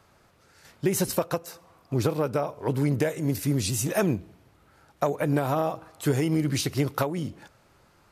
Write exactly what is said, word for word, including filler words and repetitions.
ليست فقط مجرد عضو دائم في مجلس الأمن أو أنها تهيمن بشكل قوي